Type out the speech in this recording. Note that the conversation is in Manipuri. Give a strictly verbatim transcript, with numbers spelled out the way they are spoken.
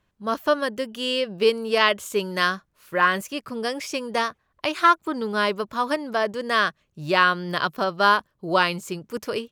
ꯃꯐꯝ ꯑꯗꯨꯒꯤ ꯚꯤꯟꯌꯥꯔꯗꯁꯤꯡꯅ ꯐ꯭ꯔꯥꯟꯁꯀꯤ ꯈꯨꯡꯒꯪꯁꯤꯡꯗ ꯑꯩꯍꯥꯛꯄꯨ ꯅꯨꯡꯉꯥꯏꯕ ꯐꯥꯎꯍꯟꯕ ꯑꯗꯨꯅ ꯌꯥꯝꯅ ꯑꯐꯕ ꯋꯥꯏꯟꯁꯤꯡ ꯄꯨꯊꯣꯛꯏ ꯫